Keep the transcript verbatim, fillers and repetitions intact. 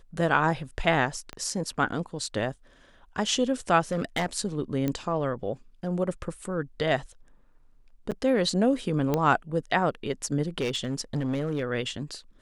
that I have passed since my uncle's death, I should have thought them absolutely intolerable, and would have preferred death. But there is no human lot without its mitigations and ameliorations.